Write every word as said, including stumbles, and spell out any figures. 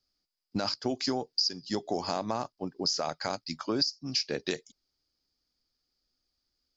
Nach Tokio sind Yokohama und Osaka die größten Städte